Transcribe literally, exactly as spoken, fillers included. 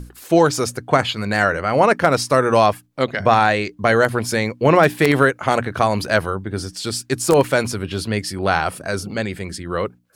force us to question the narrative. I want to kind of start it off okay. by by referencing one of my favorite Hanukkah columns ever, because it's just it's so offensive it just makes you laugh, as many things he wrote.